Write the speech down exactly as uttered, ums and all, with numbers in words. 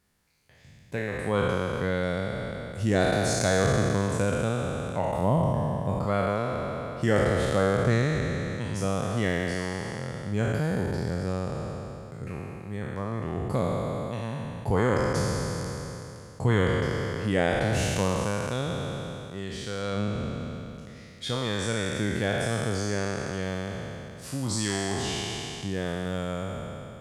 Tegnap volt uh, hiátus Coyote koncerten, ahol hiátus Coyote, ez a hiányzó, mi a Coyote? Ez a, milyen van? Róka? Coyote? Coyote hiátus koncerten, és, és amilyen zenét ők játszanak, az ilyen, ilyen fúziós, ilyen